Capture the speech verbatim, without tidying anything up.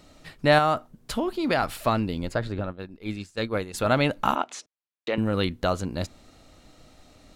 Now, talking about funding, it's actually kind of an easy segue, this one. I mean, arts generally doesn't necessarily